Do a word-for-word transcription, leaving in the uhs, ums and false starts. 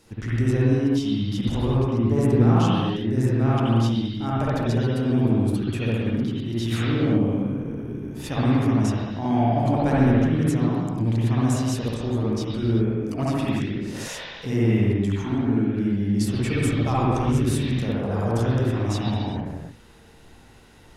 depuis des années qui, qui provoquent des baisses des marges, des baisses des marges qui impactent directement nos structures économiques et qui font euh, fermer nos pharmacies. En, en campagne, il n'y a plus de médecins, donc les pharmacies se retrouvent un petit peu en difficulté. Et du coup, les, les structures ne sont pas reprises suite à la retraite des pharmaciens en campagne.